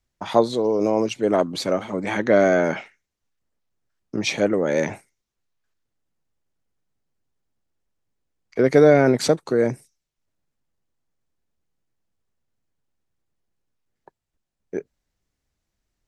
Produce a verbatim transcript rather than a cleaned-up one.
حظه ان هو مش بيلعب بصراحة، ودي حاجة مش حلوة يعني. كده كده هنكسبكوا يعني.